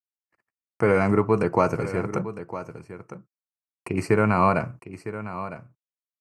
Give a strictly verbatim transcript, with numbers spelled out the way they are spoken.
Pero eran grupos de cuatro, Pero eran ¿cierto? grupos de cuatro, ¿cierto? ¿Qué hicieron ahora? ¿Qué hicieron ahora?